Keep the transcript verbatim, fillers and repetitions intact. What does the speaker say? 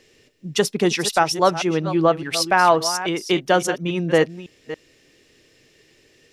just because your spouse loves you and you love your spouse, it, it doesn't mean that